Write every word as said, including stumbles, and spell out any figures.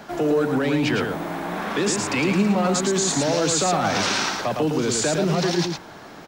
Ford Ranger. This dainty monster's smaller size, coupled with a seven hundred